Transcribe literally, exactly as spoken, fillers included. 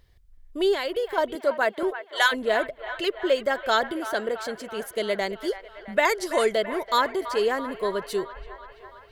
మీ ID కార్డుతో పాటు, lanyard, clip లేదా కార్డును సంరక్షించి తీసుకెళ్లడానికి బ్యాడ్జ్ హోల్డర్ను ఆర్డర్ చేయాలనుకోవచ్చు.